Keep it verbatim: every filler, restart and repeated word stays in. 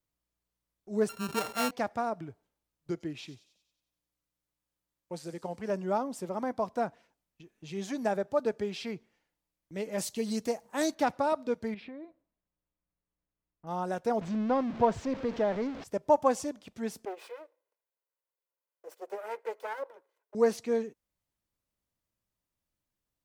Ou est-ce qu'il était incapable de pécher? Je ne sais pas si vous avez compris la nuance, c'est vraiment important. Jésus n'avait pas de péché, mais est-ce qu'il était incapable de pécher? En latin, on dit non posse peccare. Ce n'était pas possible qu'il puisse pécher. Est-ce qu'il était impeccable? Ou est-ce que